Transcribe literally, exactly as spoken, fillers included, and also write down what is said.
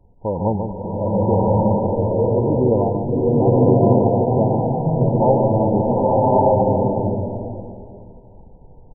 For a moment.